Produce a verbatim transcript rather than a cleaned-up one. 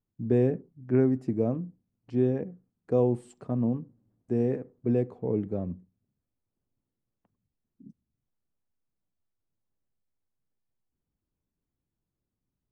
B. Gravity Gun, C. Gauss Cannon, D. Black Hole Gun.